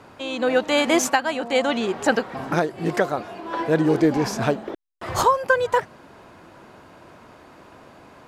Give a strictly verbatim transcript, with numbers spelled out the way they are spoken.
の予定でしたが、予定通りちゃんとはいみっかかんやる予定です。はい。本当にた